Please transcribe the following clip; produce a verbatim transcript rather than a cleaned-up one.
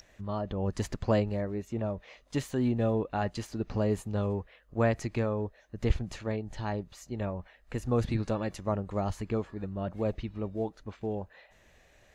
mud or just the playing areas, you know, just so you know, uh, just so the players know where to go, the different terrain types, you know, because most people don't like to run on grass, they go through the mud where people have walked before.